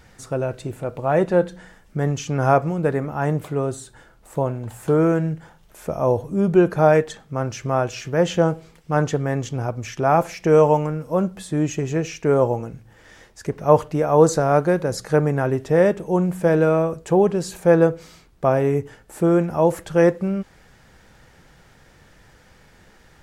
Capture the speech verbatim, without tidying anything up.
Es ist relativ verbreitet. Menschen haben unter dem Einfluss von Föhn auch Übelkeit, manchmal Schwäche. Manche Menschen haben Schlafstörungen und psychische Störungen. Es gibt auch die Aussage, dass Kriminalität, Unfälle, Todesfälle bei Föhn auftreten.